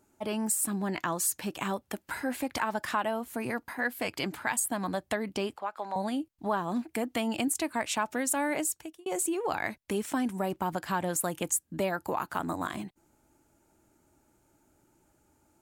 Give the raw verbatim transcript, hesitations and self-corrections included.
letting someone else pick out the perfect avocado for your perfect impress them on the third date guacamole? Well, good thing Instacart shoppers are as picky as you are. They find ripe avocados like it's their guac on the line.